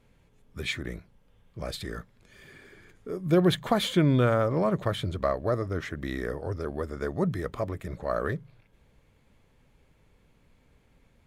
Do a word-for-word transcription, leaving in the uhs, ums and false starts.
the shooting last year. There was question, uh, a lot of questions about whether there should be, or there, whether there would be a public inquiry.